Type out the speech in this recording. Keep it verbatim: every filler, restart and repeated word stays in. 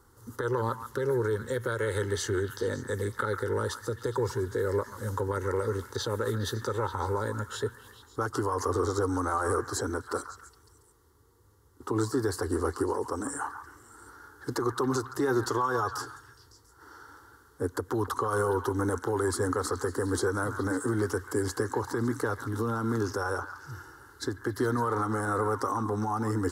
pelurin epärehellisyyteen, eli kaikenlaista tekosyytä, jolla, jonka varrella yritti saada ihmisiltä rahaa lainaksi. Väkivaltaisuus semmoinen aiheutti sen, että tuli itsestäkin väkivaltainen. Ja sitten kun tuommoiset tietyt rajat, että putkaa joutuminen poliisien kanssa tekemiseen, kun ne yllitettiin, niin sitten ei kohti mikään tuntu enää miltään. Ja sitten piti jo nuorena meidän ruveta ampumaan ihmis,